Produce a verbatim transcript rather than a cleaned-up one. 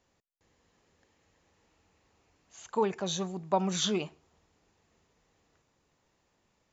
сколько живут бомжи